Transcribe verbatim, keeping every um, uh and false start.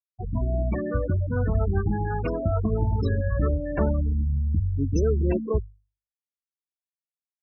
Deus é